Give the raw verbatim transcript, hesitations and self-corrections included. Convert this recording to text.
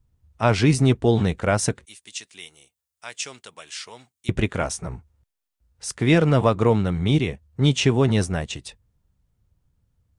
О жизни, полной красок и впечатлений, о чем-то большом и прекрасном. Скверно в огромном мире ничего не значить.